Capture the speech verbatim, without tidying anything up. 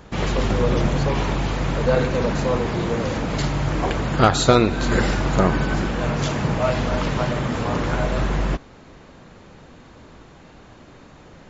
وذلك نقصان فيه. أحسنت.